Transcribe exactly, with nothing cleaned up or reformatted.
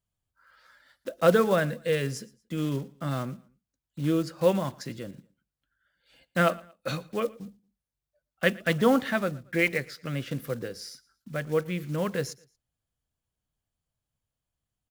The other one is to um, use home oxygen. Now, what, I, I don't have a great explanation for this, but what we've noticed